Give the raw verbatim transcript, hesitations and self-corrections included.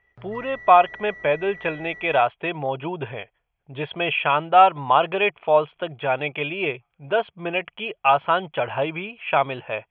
पूरे पार्क में पैदल चलने के रास्ते मौजूद हैं, जिसमें शानदार मार्गरेट फॉल्स तक जाने के लिए दस मिनट की आसान चढ़ाई भी शामिल है।